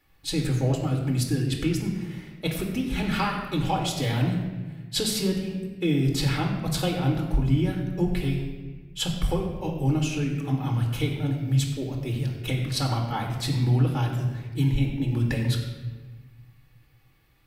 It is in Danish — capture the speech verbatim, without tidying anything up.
sagde Forsvarsministeriet i spidsen, at fordi han har en høj stjerne, så siger de øh, til ham og tre andre kolleger, okay, så prøv at undersøge, om amerikanerne misbruger det her kabelsamarbejde til målrettet indhentning mod dansk